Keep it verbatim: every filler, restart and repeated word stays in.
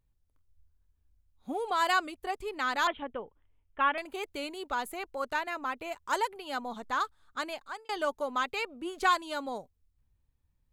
હું મારા મિત્રથી નારાજ હતો કારણ કે તેની પાસે પોતાના માટે અલગ નિયમો હતા અને અન્ય લોકો માટે બીજા નિયમો.